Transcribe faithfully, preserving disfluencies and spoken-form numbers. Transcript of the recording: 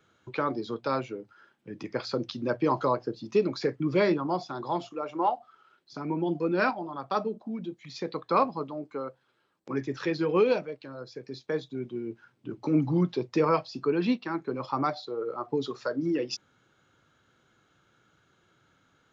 aucun des otages, euh, des personnes kidnappées encore activité. Donc cette nouvelle, évidemment, c'est un grand soulagement. C'est un moment de bonheur. On n'en a pas beaucoup depuis le sept octobre. Donc euh, on était très heureux avec euh, cette espèce de, de, de compte-gouttes terreur psychologique hein, que le Hamas euh, impose aux familles.